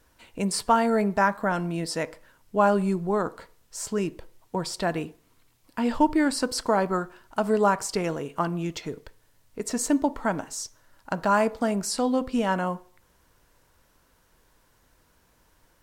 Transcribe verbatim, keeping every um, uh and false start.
inspiring background music while you work, sleep, or study. I hope you're a subscriber of Relax Daily on YouTube. It's a simple premise. A guy playing solo piano